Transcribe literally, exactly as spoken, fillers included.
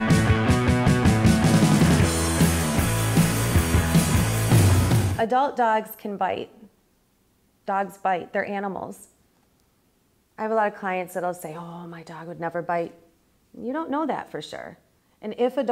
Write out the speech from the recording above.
Adult dogs can bite. Dogs bite, they're animals. I have a lot of clients that'll say, oh, my dog would never bite. You don't know that for sure. And if a